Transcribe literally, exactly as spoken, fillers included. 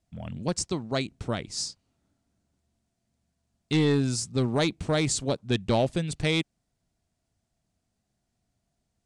one. What's the right price? Is the right price what the Dolphins paid?